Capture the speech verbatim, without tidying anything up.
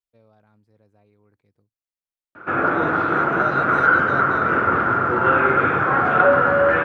रहे हो आराम से रज़ाई ओढ़ के। तो हाँ भाई, दुआ लगी है तो